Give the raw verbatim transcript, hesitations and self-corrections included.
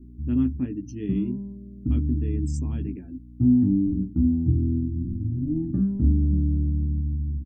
Then I play the G, open D and slide again.